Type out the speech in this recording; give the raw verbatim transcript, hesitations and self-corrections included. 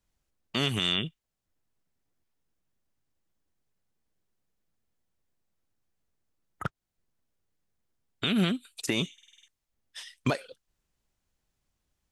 Uhum. Uhum. Sim. Mas,